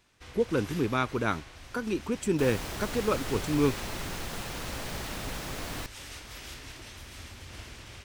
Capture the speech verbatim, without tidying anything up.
Quốc lần thứ mười ba của Đảng, các nghị quyết chuyên đề, các kết luận của Trung ương.